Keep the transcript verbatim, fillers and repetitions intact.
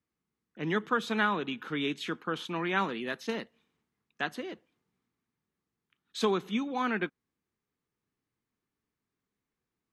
And your personality creates your personal reality. That's it. That's it. So if you wanted to